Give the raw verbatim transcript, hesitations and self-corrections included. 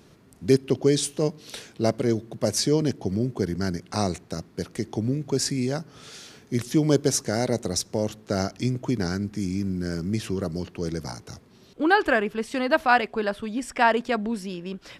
Detto questo, la preoccupazione comunque rimane alta, perché comunque sia il fiume Pescara trasporta inquinanti in misura molto elevata. Un'altra riflessione da fare è quella sugli scarichi abusivi.